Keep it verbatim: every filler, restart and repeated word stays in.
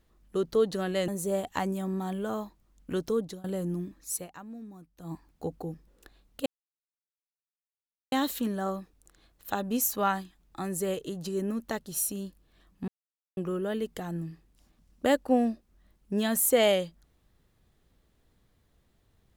Loto ojɔŋ zɛ a nyom malɔ loto ojɔŋ lɛ nu sè a mumɔtɔ koko. Kè afinlɔ fabi swai ɔnzɛ ejut nu takisi mɔ́ lɔ lika nu kpɛkun nyɔ sɛ